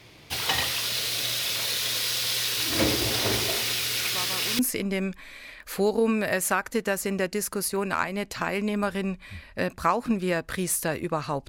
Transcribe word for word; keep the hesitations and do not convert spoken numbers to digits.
Uns in dem Forum äh, sagte, dass in der Diskussion eine Teilnehmerin, äh, brauchen wir Priester überhaupt?